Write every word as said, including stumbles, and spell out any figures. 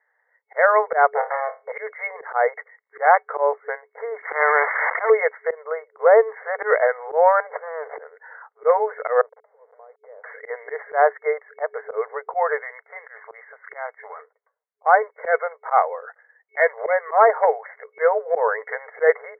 Harold Appel, Eugene Height, Jack Colson, Keith Harris, Elliot Findley, Glenn Sitter, and Lawrence Hansen. Those are all of my guests in this Saskatche's episode recorded in Kindersley, Saskatchewan. I'm Kevin Power, and when my host, Bill Warrington, said he'd